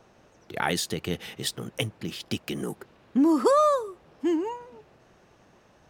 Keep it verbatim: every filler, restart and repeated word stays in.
Die Eisdecke ist nun endlich dick genug. Muhu!